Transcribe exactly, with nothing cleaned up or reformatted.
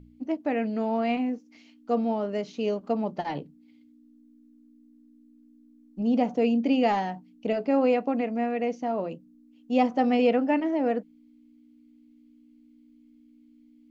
pero no es como The Shield como tal. Mira, estoy intrigada. Creo que voy a ponerme a ver esa hoy. Y hasta me dieron ganas de ver